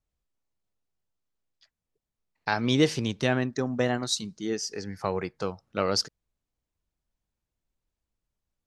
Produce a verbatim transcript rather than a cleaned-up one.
A mí definitivamente Un Verano Sin Ti es, es mi favorito. La verdad es que